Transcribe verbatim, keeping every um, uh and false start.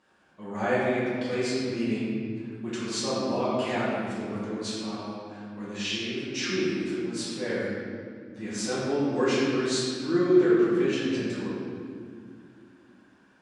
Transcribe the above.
Arriving at the place of meeting, which was some log cabin if the weather was foul, or the shade of a tree if it was fair, the assembled worshippers threw their provisions into it.